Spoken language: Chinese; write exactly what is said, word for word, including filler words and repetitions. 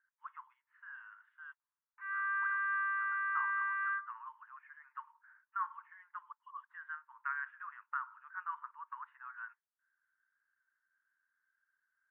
我有一次是，我有一次起得很早，然后睡不着了，我就去运动。那我去运动，我到了健身房大概是六点半，我就看到很多早起的人。